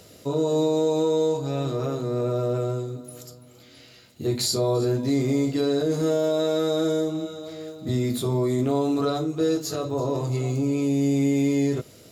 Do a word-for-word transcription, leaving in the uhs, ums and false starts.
هفت یک سال دیگه هم بی تو این عمرم به تباهی